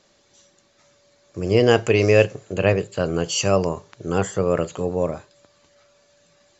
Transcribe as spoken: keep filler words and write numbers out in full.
Мне, например, нравится начало нашего разговора.